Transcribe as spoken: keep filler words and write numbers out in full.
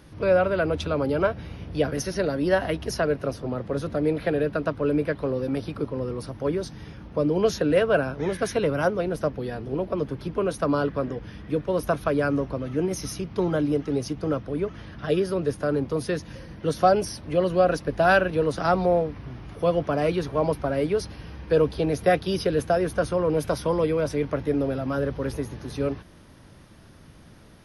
puede dar de la noche a la mañana y a veces en la vida hay que saber transformar. Por eso también generé tanta polémica con lo de México y con lo de los apoyos. Cuando uno celebra, uno está celebrando, ahí no está apoyando. Uno cuando tu equipo no está mal, cuando yo puedo estar fallando, cuando yo necesito un aliento, necesito un apoyo, ahí es donde están. Entonces los fans yo los voy a respetar, yo los amo, juego para ellos, jugamos para ellos. Pero quien esté aquí, si el estadio está solo o no está solo, yo voy a seguir partiéndome la madre por esta institución.